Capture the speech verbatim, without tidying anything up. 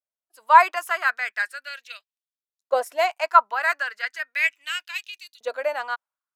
वायट आसा ह्या बॅटाचो दर्जो. कसलेंय एका बऱ्या दर्ज्याचें बॅट ना काय कितें तुजेकडेन हांगा?